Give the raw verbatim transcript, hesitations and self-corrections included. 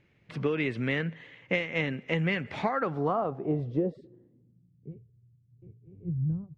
responsibility as men. And, and, and man, part of love is just, it, it is not